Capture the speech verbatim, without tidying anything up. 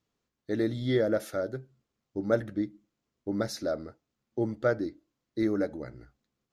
Elle est liée à l'Afad, au Malkbé, au Maslam, au Mpade et au Lagouane.